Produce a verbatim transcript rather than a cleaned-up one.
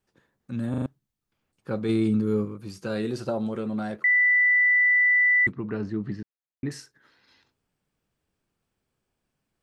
né? Acabei indo visitar eles, eu tava morando na época pro Brasil visitar eles.